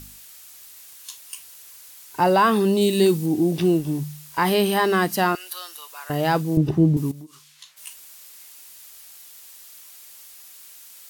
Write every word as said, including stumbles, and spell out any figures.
Ala ahụ niile bụ ugwu ugwu, ahịhịa na-acha ndụ ndụ gbara ya bụ ugwu gburugburu.